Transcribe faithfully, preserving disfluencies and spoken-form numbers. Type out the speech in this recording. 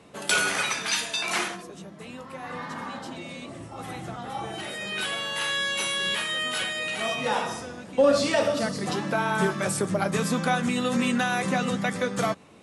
Bom dia, te acreditar. Eu peço pra Deus o caminho iluminar, que a luta que eu trabalho.